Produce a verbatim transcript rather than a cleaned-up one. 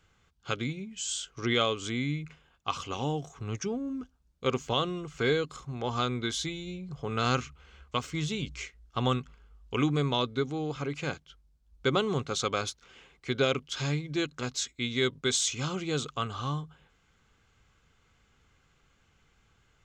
حدیث، ریاضی، اخلاق، نجوم، عرفان، فقه، مهندسی، هنر و فیزیک، همان علوم ماده و حرکت. به من منتسب است که در تایید قطعی بسیاری از آنها